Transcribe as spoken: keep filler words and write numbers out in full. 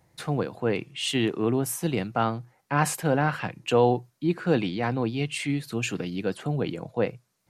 村委会是俄罗斯联邦阿斯特拉罕州伊克里亚诺耶区所属的一个村委员会。